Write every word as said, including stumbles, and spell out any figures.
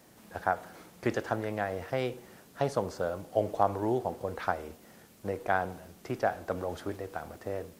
นะครับคือจะทำยังไงให้ให้ส่งเสริมองค์ความรู้ของคนไทยในการที่จะดำรงชีวิตในต่างประเทศ